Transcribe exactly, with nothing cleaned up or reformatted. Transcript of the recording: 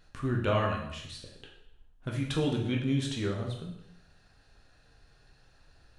"Poor darling," she said, "have you told the good news to your husband?"